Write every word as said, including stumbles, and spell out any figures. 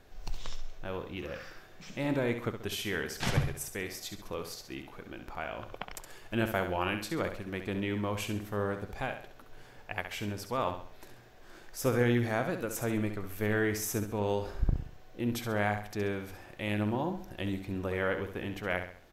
I will eat it. And I equip the shears because I hit space too close to the equipment pile. And if I wanted to, I could make a new motion for the pet action as well. So there you have it. That's how you make a very simple interactive animal, and you can layer it with the interact